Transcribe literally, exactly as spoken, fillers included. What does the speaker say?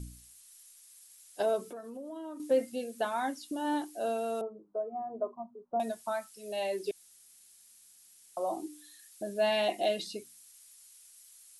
Ë, për mua pesë vjet të ardhshme ë do jenë do konsistojnë në faktin e zgjerimit dhe e shik